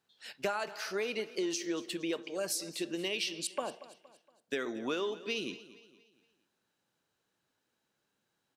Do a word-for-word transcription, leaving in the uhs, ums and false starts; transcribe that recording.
God created Israel to be a blessing to the nations, but there will be